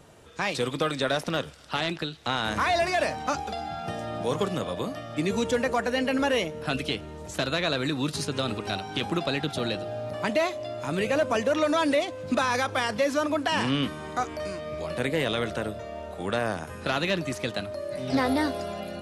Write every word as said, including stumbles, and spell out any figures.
చెరుకు తోటకి జడేస్తున్నారు. Hi uncle. Hi లడి గారు. బోర్ కొడుతుందా బాబు? ఇన్ని కూర్చుంటే కొట్టదేంటండి మరి? అందుకే సరదాగా అలా వెళ్ళి ఊరు చూసేద్దాం అనుకుంటాను. ఎప్పుడు పల్లెటూరు చూడలేదు. అంటే అమెరికాలో పల్లెటూరులో ఉన్నావు అండి? బాగా పెద్ద దేశం అనుకుంటా. ఒంటరిగా ఎలా వెళ్తారు? కూడా రాధగారిని తీసుకెళ్తాను. నాన్న